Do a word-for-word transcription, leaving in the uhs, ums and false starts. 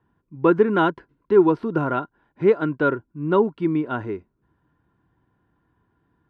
बद्रीनाथ ते वसुधारा हे अंतर नऊ किमी आहे.